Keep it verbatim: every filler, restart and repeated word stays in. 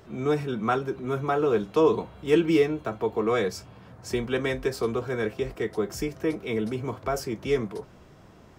no es, el mal de, no es malo del todo, y el bien tampoco lo es. Simplemente son dos energías que coexisten en el mismo espacio y tiempo.